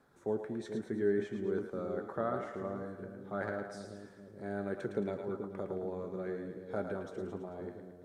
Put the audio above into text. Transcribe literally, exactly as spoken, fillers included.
four-piece configuration with uh, crash, ride, hi-hats, and I took the network pedal uh, that I had downstairs on my